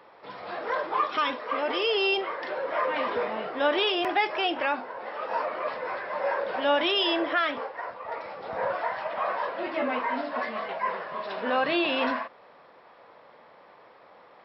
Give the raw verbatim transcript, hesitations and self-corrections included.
Hai, Florin! Florin, vezi că intră! Florin, hai! Uite, mai ținut. Florin!